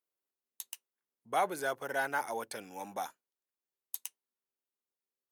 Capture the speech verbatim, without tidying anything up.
Babu zafin rana a watan Nuwamba.